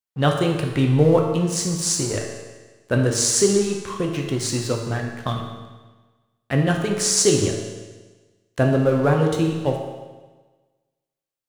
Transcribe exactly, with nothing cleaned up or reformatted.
Nothing can be more insincere than the silly prejudices of mankind, and nothing sillier than the morality of